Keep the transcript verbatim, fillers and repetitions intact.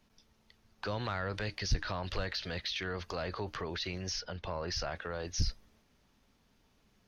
Gum arabic is a complex mixture of glycoproteins and polysaccharides.